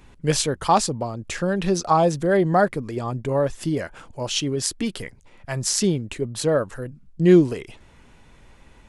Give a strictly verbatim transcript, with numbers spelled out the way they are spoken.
Mister Casaubon turned his eyes very markedly on Dorothea while she was speaking, and seemed to observe her newly.